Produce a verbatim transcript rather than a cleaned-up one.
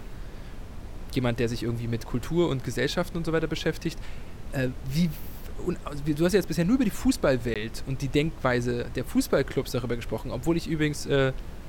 jemand, der sich irgendwie mit Kultur und Gesellschaften und so weiter beschäftigt. Äh, wie, und, also, du hast ja jetzt bisher nur über die Fußballwelt und die Denkweise der Fußballclubs darüber gesprochen, obwohl ich übrigens äh,